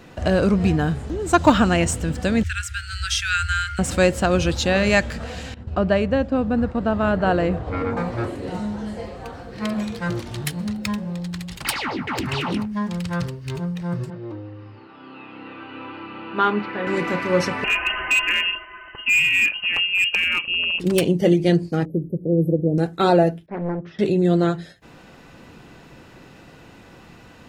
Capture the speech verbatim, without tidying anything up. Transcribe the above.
Rubina. Zakochana jestem w tym i teraz będę nosiła na, na swoje całe życie. Jak odejdę, to będę podawała dalej. Mam tutaj mój tatuaż. Nieinteligentna, kiedy to było zrobione, ale tutaj mam trzy imiona.